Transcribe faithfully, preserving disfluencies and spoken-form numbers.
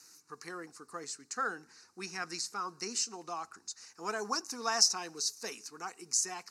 preparing for Christ's return, we have these foundational doctrines. And what I went through last time was faith. We're not exactly